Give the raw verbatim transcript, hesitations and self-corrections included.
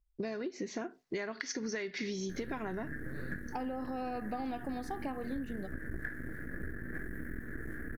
Bah oui, c'est ça. Et alors, qu'est-ce que vous avez pu visiter par là-bas? Alors, euh, ben, on a commencé en Caroline du Nord.